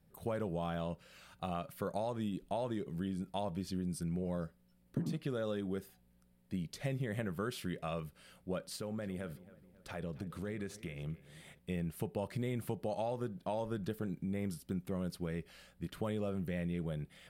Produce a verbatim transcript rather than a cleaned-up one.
quite a while uh, for all the all the reasons, obvious reasons and more, particularly with the ten-year anniversary of what so many have titled the greatest game in football, Canadian football, all the all the different names that's been thrown its way, the twenty eleven Vanier, when